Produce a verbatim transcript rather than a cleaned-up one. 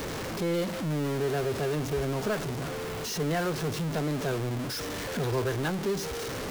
que de la decadencia democrática. Señalo sucintamente algunos. Los gobernantes